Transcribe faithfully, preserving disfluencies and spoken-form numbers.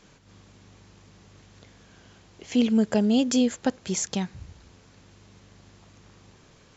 фильмы комедии в подписке